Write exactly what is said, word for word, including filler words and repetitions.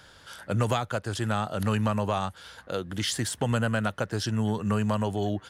nová Kateřina Neumannová. Když si vzpomeneme na Kateřinu Neumannovou